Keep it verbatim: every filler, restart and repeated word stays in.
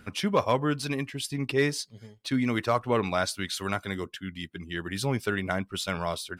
Chuba Hubbard's an interesting case, mm-hmm. too. You know, we talked about him last week, so we're not going to go too deep in here, but he's only thirty-nine percent rostered.